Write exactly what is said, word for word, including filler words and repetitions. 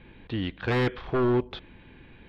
Die Grapefruit